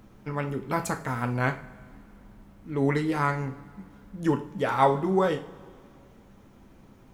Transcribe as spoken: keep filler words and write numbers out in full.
เป็นวันหยุดราชการนะรู้หรือยังหยุดยาวด้วย